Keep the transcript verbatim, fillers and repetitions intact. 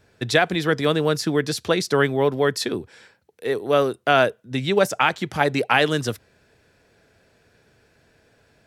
The Japanese weren't the only ones who were displaced during World War Two. It, well, uh, the U S occupied the islands of